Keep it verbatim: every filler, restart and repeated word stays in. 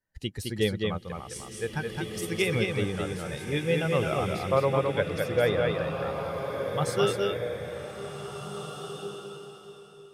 タクティクスゲームとなってます。で、タクティクスゲームっていうのはですね、有名なのがスパロボとかディスガイアみたいなマス